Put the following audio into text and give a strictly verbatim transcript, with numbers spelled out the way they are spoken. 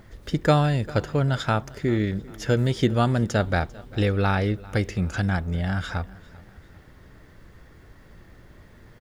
พี่ก้อยขอโทษนะครับคือเชิญไม่คิดว่ามันจะแบบเลวร้ายไปถึงขนาดเนี้ยครับ